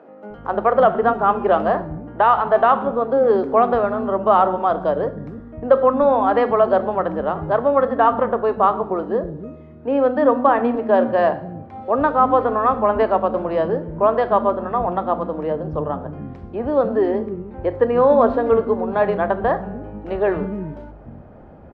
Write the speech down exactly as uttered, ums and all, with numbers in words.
அந்த படத்தில் அப்படி தான் காமிக்கிறாங்க. டா அந்த டாக்டருக்கு வந்து குழந்தை வேணும்னு ரொம்ப ஆர்வமாக இருக்கார். இந்த பொண்ணும் அதே போல் கர்ப்பம் அடைஞ்சிடறான். கர்ப்பம் அடைஞ்சு டாக்டர்கிட்ட போய் பார்க்க பொழுது, நீ வந்து ரொம்ப அனீமிக்காக இருக்க, ஒன்றை காப்பாற்றணுன்னா குழந்தைய காப்பாற்ற முடியாது, குழந்தைய காப்பாற்றணுன்னா ஒன்றை காப்பாற்ற முடியாதுன்னு சொல்கிறாங்க. இது வந்து எத்தனையோ வருஷங்களுக்கு முன்னாடி நடந்த நிகழ்வு.